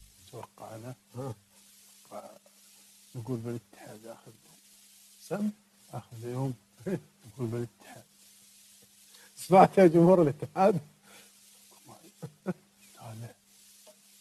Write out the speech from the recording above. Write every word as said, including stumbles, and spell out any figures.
توقع أنا نقول بالاتحاد آخر سم آخر يوم نقول بالاتحاد. سمعت يا جمهور الاتحاد؟